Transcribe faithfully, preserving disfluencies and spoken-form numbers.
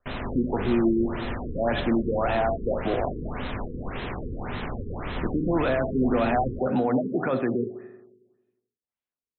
people who ask me to go a half step more. The people who ask me to go a half step more, not because they